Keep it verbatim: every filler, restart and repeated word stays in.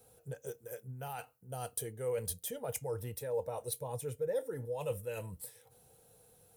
not not to go into too much more detail about the sponsors, but every one of them